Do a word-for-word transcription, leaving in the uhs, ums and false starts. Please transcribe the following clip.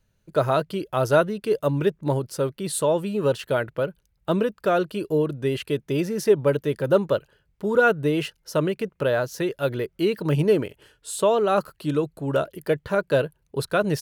कहा कि आज़ादी के अमृत महोत्सव की सौवीं वर्षगांठ पर अमृतकाल की ओर देश के तेज़ी से बढ़ते कदम पर पूरा देश समेकित प्रयास से अगले एक महीने में सौ लाख किलो कूड़ा इकट्ठा कर उसका